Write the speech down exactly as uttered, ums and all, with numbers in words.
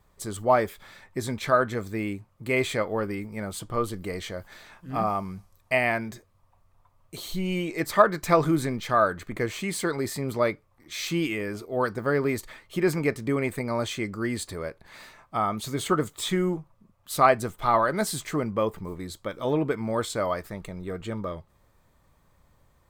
his wife, is in charge of the geisha, or the, you know, supposed geisha. Mm-hmm. Um, and he, it's hard to tell who's in charge, because she certainly seems like she is, or at the very least, he doesn't get to do anything unless she agrees to it. Um, so there's sort of two sides of power, and this is true in both movies, but a little bit more so, I think, in Yojimbo.